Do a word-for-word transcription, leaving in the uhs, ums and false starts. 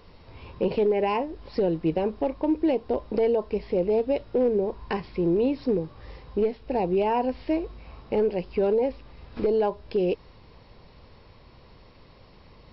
En general, se olvidan por completo de lo que se debe uno a sí mismo y extraviarse en regiones de lo que